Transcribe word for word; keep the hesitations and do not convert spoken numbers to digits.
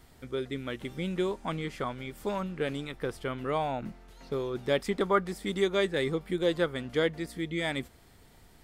enable the multi-window on your Xiaomi phone running a custom ROM. So that's it about this video guys. I hope you guys have enjoyed this video, and if